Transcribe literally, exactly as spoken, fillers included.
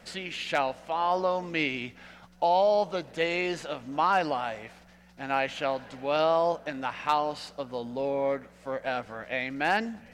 shall follow me all the days of my life, and I shall dwell in the house of the Lord forever. Amen.